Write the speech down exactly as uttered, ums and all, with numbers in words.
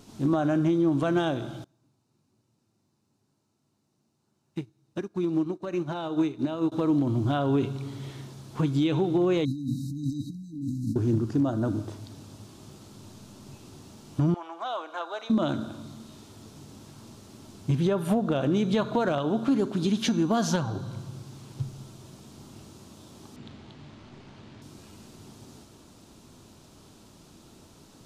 Imana ntinyumva nabi. Ariko uyu muntu ko ari nkawe nawe ko ari umuntu nkawe wagiye ahubwo we guhinduka Imana gute? Umuntu nkawe ntabwo ari Imana. Ibyo avuga n'ibyo akora uba ukwiriye kugira icyo bibazaho.